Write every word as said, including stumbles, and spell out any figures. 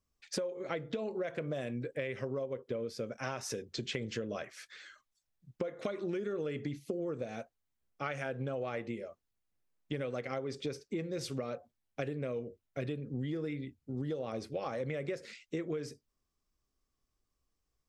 So I don't recommend a heroic dose of acid to change your life. But quite literally before that, I had no idea. You know, like I was just in this rut. I didn't know, I didn't really realize why. I mean, I guess it was